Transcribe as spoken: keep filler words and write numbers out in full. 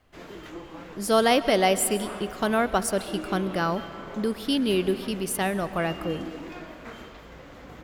জ্বলাই পেলাইছিল ইখনৰ পাছত সিখন গাঁও দোষী নিৰ্দোষী বিচাৰ নকৰাকৈ